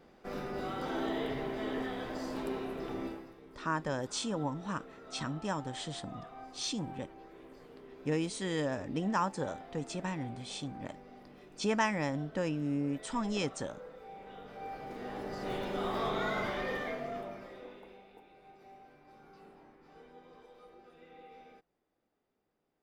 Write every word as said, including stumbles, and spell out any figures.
它的企业文化强调的是什么呢？信任。由于是领导者对接班人的信任，接班人对于创业者